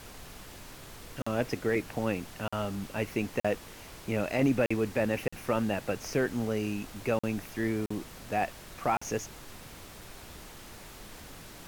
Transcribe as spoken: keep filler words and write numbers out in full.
Oh, that's a great point. Um, I think that, you know, anybody would benefit from that, but certainly going through that process